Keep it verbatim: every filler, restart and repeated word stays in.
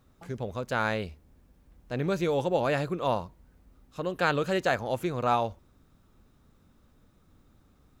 คือผมเข้าใจแต่ในเมื่อ ซี อี โอ เขาบอกว่าอยากให้คุณออกเขาต้องการลดค่าใช้จ่ายของออฟฟิศของเรา